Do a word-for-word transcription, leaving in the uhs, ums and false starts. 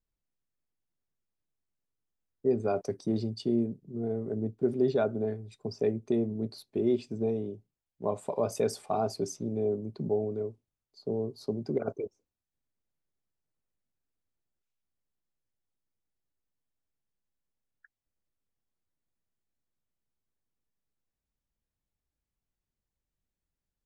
Exato, aqui a gente né, é muito privilegiado, né? A gente consegue ter muitos peixes, né? E o, afa- o acesso fácil, assim, né? É muito bom, né? Eu sou, sou muito grato a isso.